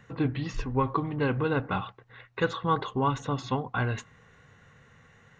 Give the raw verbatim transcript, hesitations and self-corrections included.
deux BIS voie Communale Bonaparte, quatre-vingt-trois, cinq cents à La Seyrie